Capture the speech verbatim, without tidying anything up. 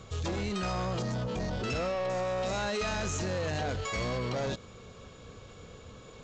בינו לא היה זה הכל